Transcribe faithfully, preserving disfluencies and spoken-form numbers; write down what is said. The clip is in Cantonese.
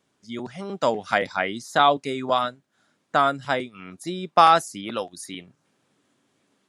耀興道係喺筲箕灣，但係唔知巴士路線